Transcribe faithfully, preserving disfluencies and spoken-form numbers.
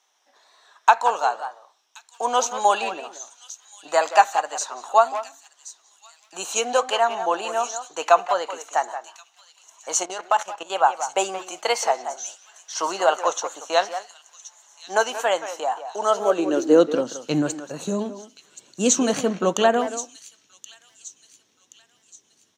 ha colgado unos molinos de Alcázar de San Juan diciendo que eran molinos de Campo de Criptana. El señor paje, que lleva veintitrés años subido al coche oficial, no diferencia unos molinos de otros en nuestra región y es un ejemplo claro